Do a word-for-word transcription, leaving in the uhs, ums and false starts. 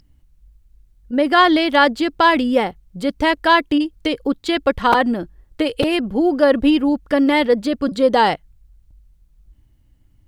मेघालय राज्य प्हाड़ी ऐ जित्थै घाटी ते उच्चे पठार न, ते एह् भूगर्भी रूप कन्नै रज्जे पुज्जे दा ऐ।